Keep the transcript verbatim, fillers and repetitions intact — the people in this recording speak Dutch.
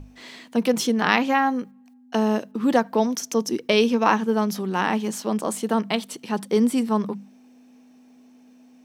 dan kun je nagaan uh, hoe dat komt tot je eigen waarde dan zo laag is. Want als je dan echt gaat inzien van